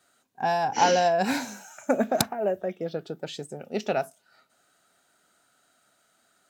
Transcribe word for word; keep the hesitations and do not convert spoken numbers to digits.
ale, ale takie rzeczy też się zdarzają. Jeszcze raz.